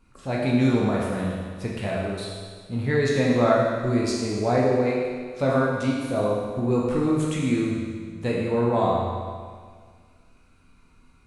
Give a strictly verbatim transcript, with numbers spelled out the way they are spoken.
Like a noodle, my friend, said Cadmus. And here is Danglars, who is a wide-awake, clever, deep fellow, who will prove to you that you are wrong.